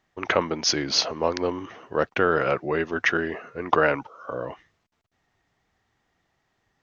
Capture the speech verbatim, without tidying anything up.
incumbencies, among them rector at Wavertree and Granborough.